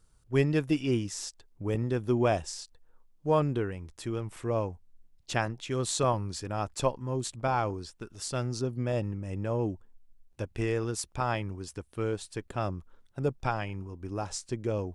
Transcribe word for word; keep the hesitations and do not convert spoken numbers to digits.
Wind of the east, wind of the west, wandering to and fro, chant your songs in our topmost boughs, that the sons of men may know. The peerless pine was the first to come, and the pine will be last to go.